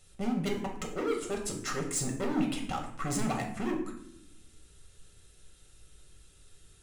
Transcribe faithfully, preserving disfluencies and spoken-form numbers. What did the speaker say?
and been up to all sorts of tricks and only kept out of prison by a fluke.